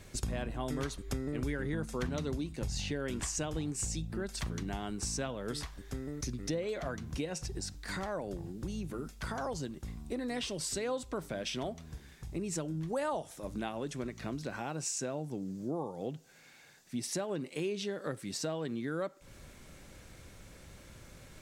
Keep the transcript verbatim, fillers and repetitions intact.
This is Pat Helmers, and we are here for another week of sharing selling secrets for non-sellers. Today, our guest is Carl Weaver. Carl's an international sales professional, and he's a wealth of knowledge when it comes to how to sell the world. If you sell in Asia or if you sell in Europe,